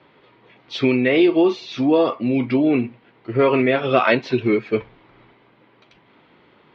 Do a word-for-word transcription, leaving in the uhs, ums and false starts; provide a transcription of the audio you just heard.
Zu Neyruz-sur-Moudon gehören mehrere Einzelhöfe.